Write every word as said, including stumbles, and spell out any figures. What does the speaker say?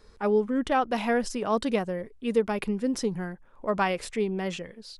I will root out the heresy altogether, either by convincing her or by extreme measures.